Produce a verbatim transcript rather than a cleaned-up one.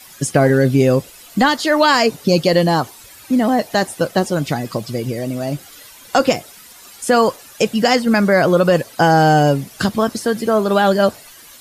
to start a review. Not sure why. Can't get enough. You know what? That's the, that's what I'm trying to cultivate here anyway. Okay. So if you guys remember a little bit, a uh, couple episodes ago, a little while ago,